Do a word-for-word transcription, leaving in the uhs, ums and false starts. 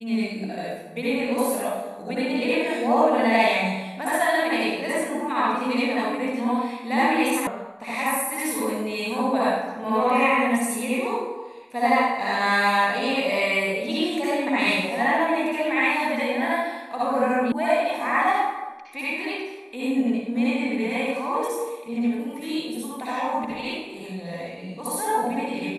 بين ال بين الأسرة وبين الابن حوار والّا لأ؟ يعني مثلًا لمّا ي لازم نكون معودين الابن أو البنت إن هو لمّا يسمع تحسسه إن هو الموضوع جاي على نفسيته، فلأ آآ إيه آآ ييجي يتكلم معايا، فأنا لمّا يتكلم معايا أبدأ إن أنا أبرر له، واقف على فكرة إن من البداية خالص إن بيكون في أسلوب تحاور بين ال الأسرة وبين الابن.